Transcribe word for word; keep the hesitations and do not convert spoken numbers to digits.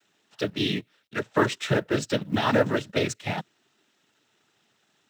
to be your first trip is to Mount Everest Base Camp.